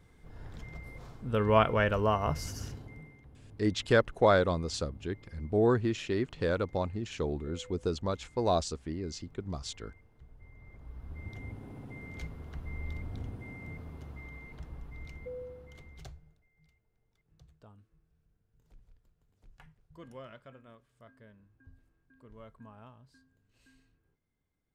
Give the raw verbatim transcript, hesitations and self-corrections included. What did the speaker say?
the right way to last. H kept quiet on the subject and bore his shaved head upon his shoulders with as much philosophy as he could muster. Done. Good work. I don't know, fucking good work my ass.